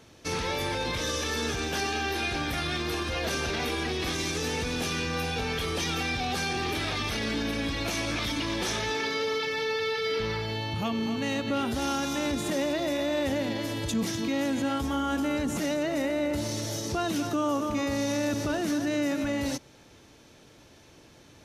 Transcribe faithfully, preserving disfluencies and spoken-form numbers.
हमने बहाने से चुपके जमाने से पलकों के पर्दे में